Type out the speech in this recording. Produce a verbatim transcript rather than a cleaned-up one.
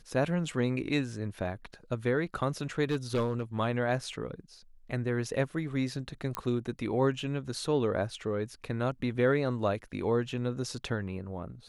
Saturn's ring is, in fact, a very concentrated zone of minor asteroids, and there is every reason to conclude that the origin of the solar asteroids cannot be very unlike the origin of the Saturnian ones.